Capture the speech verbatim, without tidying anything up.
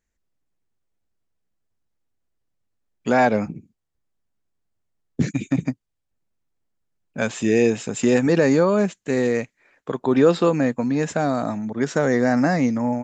Claro, así es, así es. Mira, yo, este, por curioso, me comí esa hamburguesa vegana y no,